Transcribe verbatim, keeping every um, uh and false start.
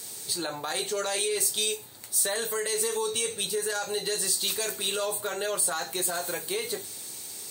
लंबाई चौड़ाई है इसकी, सेल्फ एडेसिव होती है, पीछे से आपने जस्ट स्टिकर पील ऑफ करने और साथ के साथ रख के